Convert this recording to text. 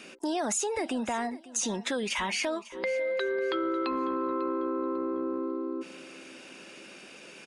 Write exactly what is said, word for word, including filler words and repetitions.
你有新的订单，请注意查收。